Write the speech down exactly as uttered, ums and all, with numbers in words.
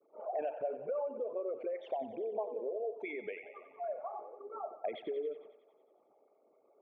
En een geweldige reflex van doelman Rolf Pierbeek. Hij speelde